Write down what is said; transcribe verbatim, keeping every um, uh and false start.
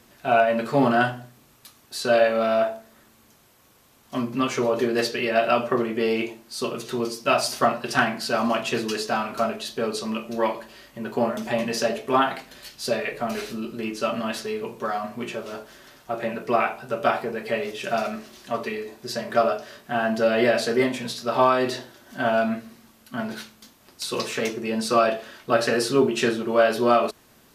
uh, in the corner. So uh, I'm not sure what I'll do with this, but yeah, that'll probably be sort of towards, that's the front of the tank, so I might chisel this down and kind of just build some little rock in the corner and paint this edge black, so it kind of leads up nicely, or brown, whichever I paint the black, the back of the cage, um, I'll do the same colour. And uh, yeah, so the entrance to the hide, um, and the sort of shape of the inside, like I said, this will all be chiselled away as well.